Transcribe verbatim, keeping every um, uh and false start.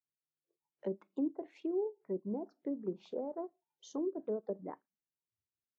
It ynterview wurdt net publisearre sûnder dat er de